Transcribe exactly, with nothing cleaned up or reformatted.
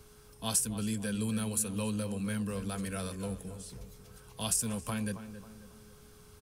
Austin believed that Luna was a low-level member of La Mirada Locals. Austin opined that